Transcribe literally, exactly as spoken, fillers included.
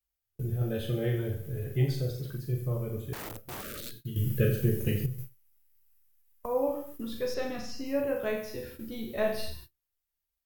den her nationale øh, indsats, der skal til for at reducere i danske priser. Og nu skal jeg se, om jeg siger det rigtigt, fordi at